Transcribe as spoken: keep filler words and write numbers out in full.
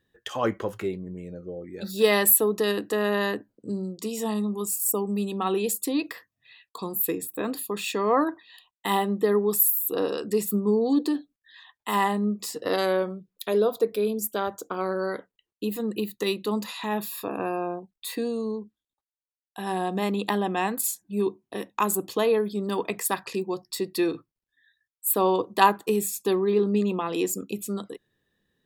type of game you mean as well, yeah? Yeah, so the, the design was so minimalistic, consistent for sure, and there was uh, this mood, and um, I love the games that are, even if they don't have uh, too uh, many elements, you uh, as a player, you know exactly what to do. So that is the real minimalism. It's not,